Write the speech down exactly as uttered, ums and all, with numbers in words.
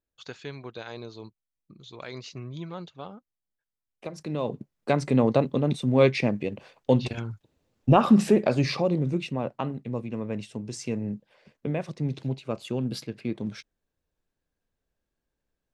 Auch der Film, wo der eine so, so eigentlich niemand war? Ganz genau, ganz genau. Dann, und dann zum World Champion. Und Ja. nach dem Film, also ich schaue den mir wirklich mal an, immer wieder mal, wenn ich so ein bisschen, wenn mir einfach die Motivation ein bisschen fehlt, um